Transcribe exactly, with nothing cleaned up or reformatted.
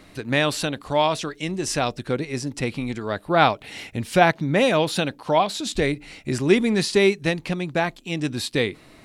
that mail sent across or into South Dakota isn't taking a direct route. In fact, mail sent across the state is leaving the state, then coming back into the state.